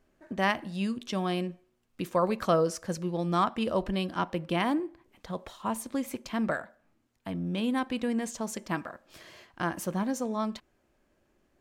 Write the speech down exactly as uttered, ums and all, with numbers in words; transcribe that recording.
that you join before we close, because we will not be opening up again until possibly September. I may not be doing this till September. Uh, so that is a long time.